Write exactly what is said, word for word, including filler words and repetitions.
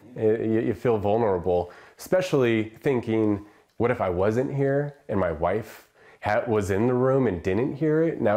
You, you feel vulnerable, especially thinking, what if I wasn't here and my wife had, was in the room and didn't hear it? Now